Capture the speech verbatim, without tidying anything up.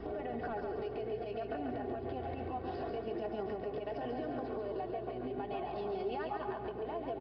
Pero en caso de que se llegue a presentar cualquier tipo de situación que usted quiera solución, pues poderla atender de manera inmediata, articular.